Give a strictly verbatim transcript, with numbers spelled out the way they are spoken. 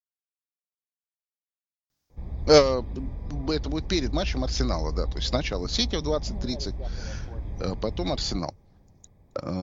Э, это будет перед матчем Арсенала, да. То есть сначала Сити в двадцать тридцать, э, потом Арсенал. Э,